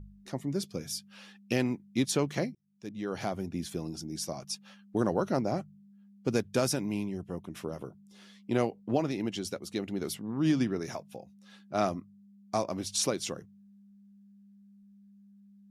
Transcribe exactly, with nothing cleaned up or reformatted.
come from this place. And it's okay that you're having these feelings and these thoughts. We're going to work on that, but that doesn't mean you're broken forever. You know, one of the images that was given to me that was really, really helpful. Um, I'll, I mean, slight story.